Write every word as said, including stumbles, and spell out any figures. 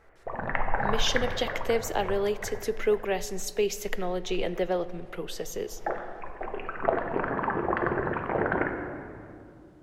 Mission objectives are related to progress in space technology and development processes.